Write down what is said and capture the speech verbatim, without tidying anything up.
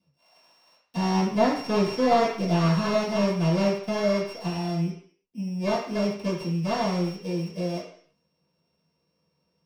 Um, once they sort, you know, however my life coach, um, what life coaching does is it